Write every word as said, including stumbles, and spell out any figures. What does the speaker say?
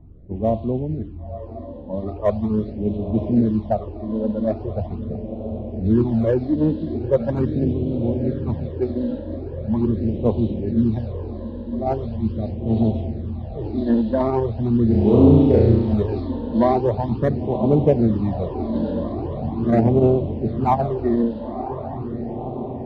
होगा आप लोगों में, और अब जिसमें मेरी ताकत की जगह बना के सकते हैं मेरी उम्मीद भी नहीं थी इसका समय इतने ट्रॉफी से मगर उसने ट्रॉफी दे दी है। भी चाहते हैं जहाँ उसने मुझे बोलनी है वहाँ जो हम सबको अमल करने की जरूरत है। हमें इस्लाम के